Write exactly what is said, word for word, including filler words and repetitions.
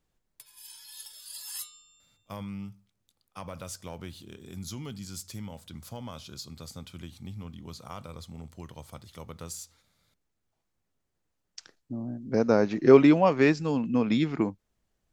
Ähm, aber dass, glaube ich, in Summe dieses Thema auf dem Vormarsch ist und dass natürlich nicht nur die U S A da das Monopol drauf hat. Ich glaube, das... Não, é verdade. Eu li uma vez no, no livro